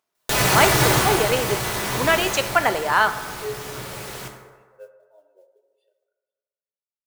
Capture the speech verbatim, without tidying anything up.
Mic ரொம்ப எரியுது. முன்னாடியே செக் பண்ணலையா?